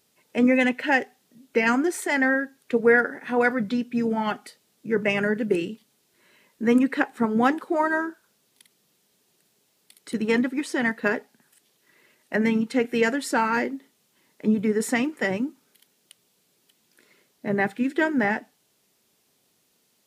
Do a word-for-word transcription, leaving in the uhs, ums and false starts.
and you're going to cut down the center to where, however deep you want your banner to be. Then you cut from one corner to the end of your center cut, and then you take the other side and you do the same thing. And after you've done that,